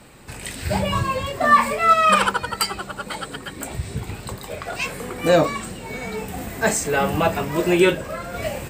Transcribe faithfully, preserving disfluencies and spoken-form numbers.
Dayo. Ay, salamat. Ambot na yun.